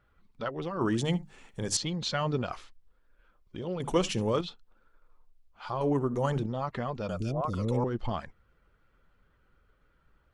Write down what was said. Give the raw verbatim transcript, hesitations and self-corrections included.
That was our reasoning, and it seemed sound enough. The only question was how we were going to knock out that Norway pine.